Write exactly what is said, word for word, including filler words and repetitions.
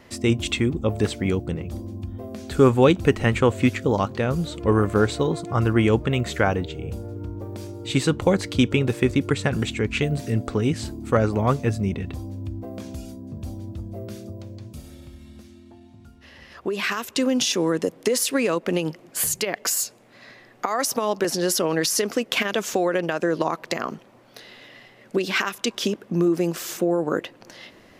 Stage two of this reopening. To avoid potential future lockdowns or reversals on the reopening strategy. She supports keeping the fifty percent restrictions in place for as long as needed. We have to ensure that this reopening sticks. Our small business owners simply can't afford another lockdown. We have to keep moving forward.